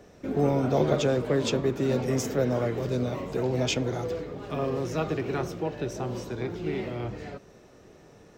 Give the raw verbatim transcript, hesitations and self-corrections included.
U događaju koji će biti jedinstven ove godine u našem gradu. Zadar je grad sporta i sami ste rekli.